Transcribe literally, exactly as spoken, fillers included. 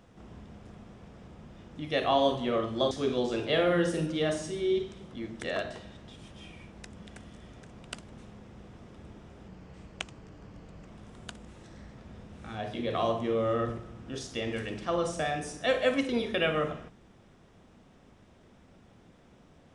You get all of your low swiggles and errors in D S C. You get uh, you get all of your your standard IntelliSense, everything you could ever